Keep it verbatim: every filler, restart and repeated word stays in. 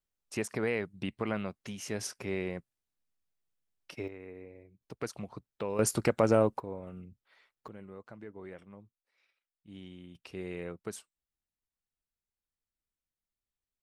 Si es que ve, vi por las noticias que, que to- pues como ju- todo esto que ha pasado con, con el nuevo cambio de gobierno y que pues